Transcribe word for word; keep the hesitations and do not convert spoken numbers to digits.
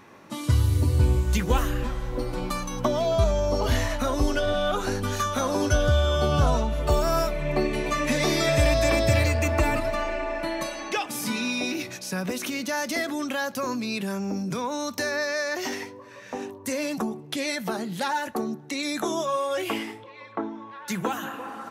D Y. Oh, oh no, oh no. Oh, hey, go. Sí, sabes que ya llevo un rato mirándote. Tengo que bailar contigo hoy. D Y.